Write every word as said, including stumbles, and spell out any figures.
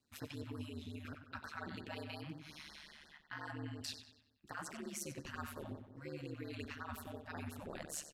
for people who you are currently blaming. And that's going to be super powerful, really, really powerful going forwards.